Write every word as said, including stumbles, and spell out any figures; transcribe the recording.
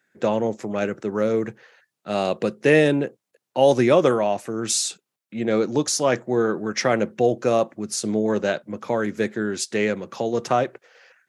McDonald from right up the road. Uh, but then all the other offers, you know, it looks like we're we're trying to bulk up with some more of that Makari Vickers, Dea McCullough type.